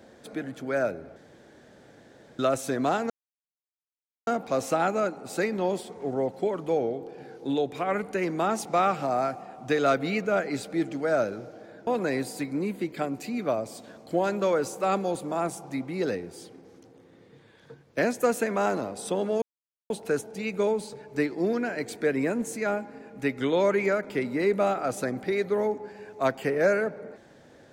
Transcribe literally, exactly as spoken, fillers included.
espiritual. La semana pasada se nos recordó la parte más baja de la vida espiritual, significativas cuando estamos más débiles. Esta semana somos testigos de una experiencia de gloria que lleva a San Pedro a caer